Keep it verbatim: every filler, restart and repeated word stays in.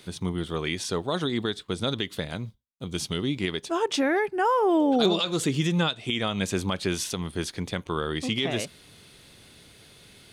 this movie was released. So Roger Ebert was not a big fan of this movie. He gave it... Roger, no! I will, I will say he did not hate on this as much as some of his contemporaries. Okay. He gave this...